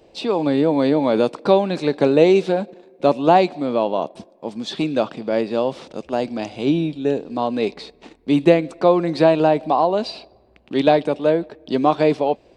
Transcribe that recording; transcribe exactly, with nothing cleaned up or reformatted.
Jongen, jongen, jongen, dat koninklijke leven, dat lijkt me wel wat. Of misschien dacht je bij jezelf, dat lijkt me helemaal niks. Wie denkt, koning zijn lijkt me alles? Wie lijkt dat leuk? Je mag even op